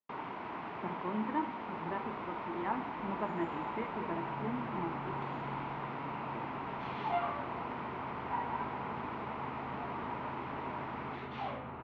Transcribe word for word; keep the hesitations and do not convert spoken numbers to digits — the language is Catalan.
Per contra, els gràfics vectorials no permeten fer operacions amb els píxels.